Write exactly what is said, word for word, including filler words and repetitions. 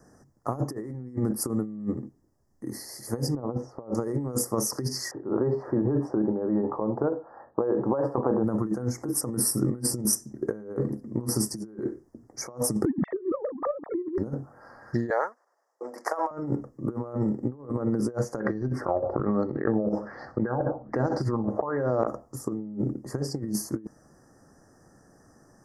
hat er irgendwie mit so einem, ich, ich weiß nicht mehr, was es war, es war irgendwas, was richtig, richtig viel Hitze generieren konnte. Weil du weißt doch, bei der napolitanischen Pizza müssen, müssen, äh, muss es diese schwarzen Böden, ne? Ja. Und die kann man, wenn man, nur wenn man eine sehr starke Hitze hat, wenn man irgendwo, und der, der hatte so ein Feuer, so ein, ich weiß nicht, wie es